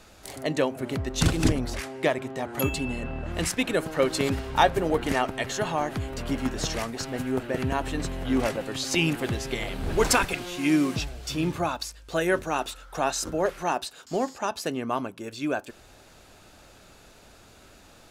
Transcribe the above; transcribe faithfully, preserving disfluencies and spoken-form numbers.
And don't forget the chicken wings, gotta get that protein in. And speaking of protein, I've been working out extra hard to give you the strongest menu of betting options you have ever seen for this game. We're talking huge team props, player props, cross-sport props, more props than your mama gives you after